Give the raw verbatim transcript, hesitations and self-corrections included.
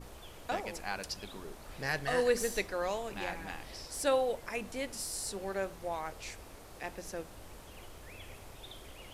that oh. gets added to the group. Mad Max. Oh, is it the girl? Mad yeah. Max. So I did sort of watch episode